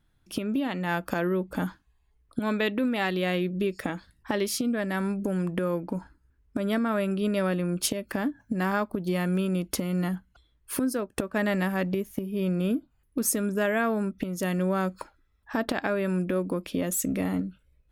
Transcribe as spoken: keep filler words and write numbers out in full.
kimbia na akaruka. Ng'ombe dume aliaibika, alishindwa na mbu mdogo. Wanyama wengine walimcheka na hakujiamini tena. Funzo kutokana na hadithi hii ni, usimdharau mpinzani wako, hata awe mdogo kiasi gani.